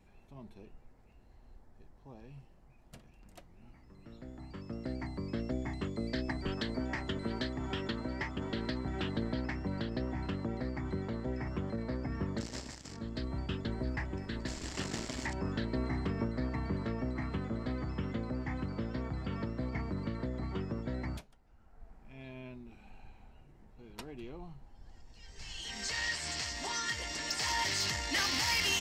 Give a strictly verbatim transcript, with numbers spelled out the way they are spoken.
It's on tape. Hit play. And play the radio.